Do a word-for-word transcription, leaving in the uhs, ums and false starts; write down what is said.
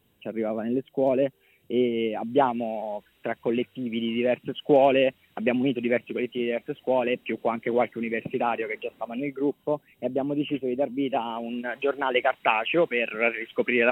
ci arrivava nelle scuole, e abbiamo tra collettivi di diverse scuole, abbiamo unito diversi collettivi di diverse scuole, più anche qualche universitario che già stava nel gruppo, e abbiamo deciso di dar vita a un giornale cartaceo per riscoprire